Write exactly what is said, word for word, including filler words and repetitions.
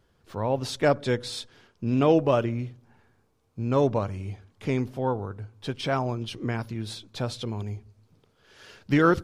For all the skeptics, nobody, nobody came forward to challenge Matthew's testimony. The earth